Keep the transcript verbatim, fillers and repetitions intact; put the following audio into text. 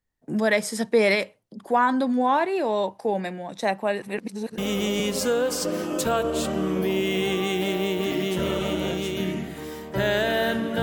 Vorresti sapere quando muori o come muo ceh qual Jesus touched me and